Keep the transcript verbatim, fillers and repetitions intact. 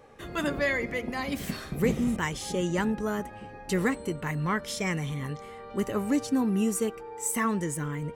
With a very big knife. Written by Shea Youngblood, directed by Mark Shanahan, with original music, sound design,